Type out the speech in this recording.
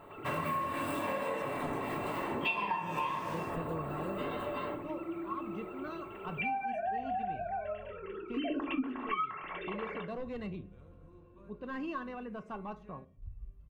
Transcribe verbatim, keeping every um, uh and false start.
आप जितना अभी इस एज में चेंजेस से डरोगे नहीं, उतना ही आने वाले दस साल बाद स्ट्रॉन्ग